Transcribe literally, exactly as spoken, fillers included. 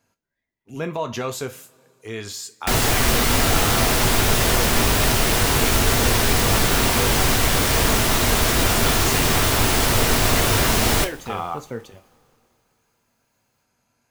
Linval Joseph is fair too. Uh, That's fair too.